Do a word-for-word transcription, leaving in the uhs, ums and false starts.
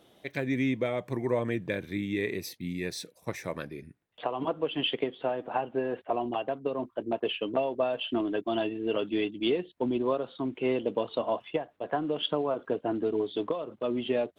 قدیری به پروگرام دری اس بی اس خوش آمدین. سلامت باشین شکیب صاحب. عرض سلام و ادب دارم خدمت شما و به شنوندگان عزیز رادیو اس بی اس. امیدوار هستم که لباس عافیت وطن داشته و از گزند روزگار و ویژه